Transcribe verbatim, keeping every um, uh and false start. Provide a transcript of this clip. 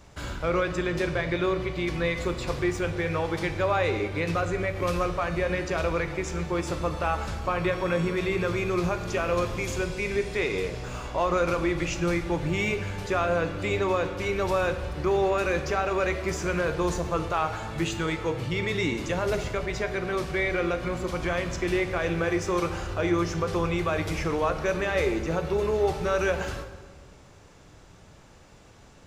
Royal challenger Bangalore की team ने एक सौ छब्बीस रन पे नौ विकेट गंवाए। गेंदबाजी में क्रोनवाल पांड्या ने चार ओवर इक्कीस रन कोई सफलता पांड्या को नहीं मिली। नवीन उल हक चार ओवर तीस रन तीन विकेटें और रवि बिश्नोई को भी चार तीन ओवर तीन ओवर दो ओवर चार ओवर इक्कीस रन दो सफलता बिश्नोई को भी मिली। जहां लक्ष्य का पीछा करने उतरे लखनऊ सुपर जायंट्स के लिए काइल मैरिस और आयुष बतौनी बारी की शुरुआत करने आए, जहां दोनों ओपनर